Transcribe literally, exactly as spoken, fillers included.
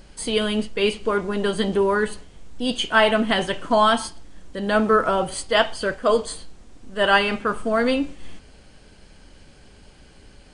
ceilings, baseboard, windows, and doors. Each item has a cost, the number of steps or coats that I am performing,